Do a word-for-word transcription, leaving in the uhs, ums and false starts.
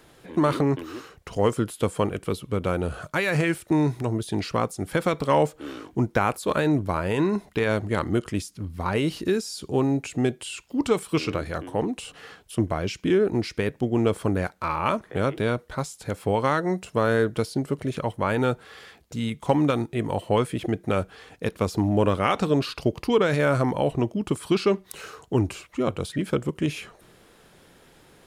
machen, träufelst davon etwas über deine Eierhälften, noch ein bisschen schwarzen Pfeffer drauf und dazu einen Wein, der ja möglichst weich ist und mit guter Frische daherkommt. Zum Beispiel ein Spätburgunder von der A, ja, der passt hervorragend, weil das sind wirklich auch Weine, die kommen dann eben auch häufig mit einer etwas moderateren Struktur daher, haben auch eine gute Frische und ja, das liefert wirklich